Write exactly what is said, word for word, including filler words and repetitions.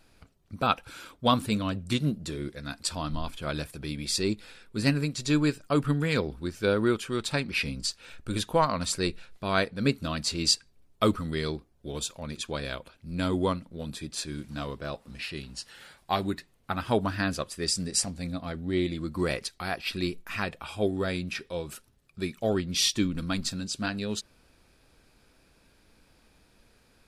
But one thing I didn't do in that time after I left the B B C was anything to do with open reel, with uh, reel-to-reel tape machines, because quite honestly, by the mid nineties, open reel was on its way out. No one wanted to know about the machines. I would, and I hold my hands up to this, and it's something that I really regret, I actually had a whole range of the Orange Studer maintenance manuals.